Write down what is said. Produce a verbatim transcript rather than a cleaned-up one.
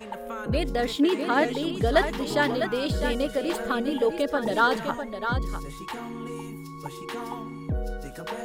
में दर्शनी थाह्र लेई गलत दिशा निर्देश देने करी स्थानी लोकें पर नराज हा।